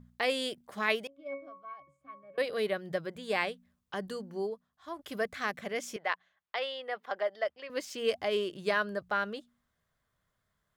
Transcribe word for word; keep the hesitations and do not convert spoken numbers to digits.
ꯑꯩ ꯈ꯭ꯋꯥꯏꯗꯒꯤ ꯑꯐꯕ ꯁꯥꯟꯅꯔꯣꯏ ꯑꯣꯏꯔꯝꯗꯕꯗꯤ ꯌꯥꯏ, ꯑꯗꯨꯕꯨ ꯍꯧꯈꯤꯕ ꯊꯥ ꯈꯔꯁꯤꯗ ꯑꯩꯅ ꯐꯒꯠꯂꯛꯂꯤꯕꯁꯤ ꯑꯩ ꯌꯥꯝꯅ ꯄꯥꯝꯃꯤ꯫